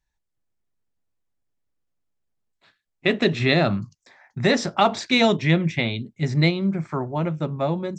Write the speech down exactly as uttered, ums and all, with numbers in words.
Hit the gym. This upscale gym chain is named for one of the moments